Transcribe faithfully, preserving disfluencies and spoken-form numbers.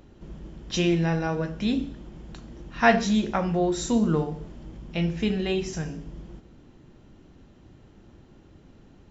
Jah Lelawati, Haji Ambo Sooloh, and Finlayson.